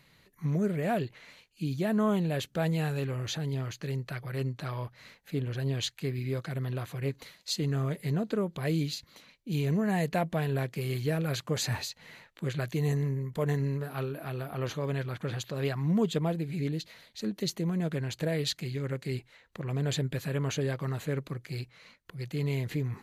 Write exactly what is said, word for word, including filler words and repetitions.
muy real. Y ya no en la España de los años treinta, cuarenta o, en fin, los años que vivió Carmen Laforet, sino en otro país y en una etapa en la que ya las cosas, pues la tienen, ponen al, al, a los jóvenes las cosas todavía mucho más difíciles. Es el testimonio que nos traes, que yo creo que por lo menos empezaremos hoy a conocer porque, porque tiene, en fin,